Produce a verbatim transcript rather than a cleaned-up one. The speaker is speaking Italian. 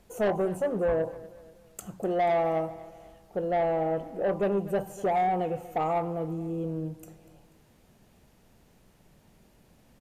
Stavo pensando a quella, quella organizzazione che fanno di